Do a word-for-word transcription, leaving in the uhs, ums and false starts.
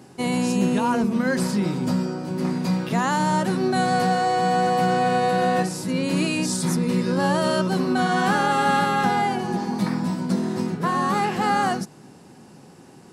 Sing God of mercy. God of mercy, sweet love of mine.